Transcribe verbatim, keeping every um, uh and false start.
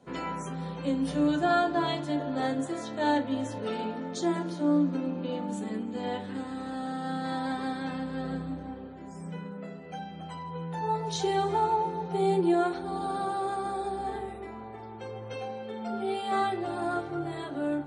Into the night it lends its fairies with gentle moonbeams in their hands. Won't you open your heart? May our love never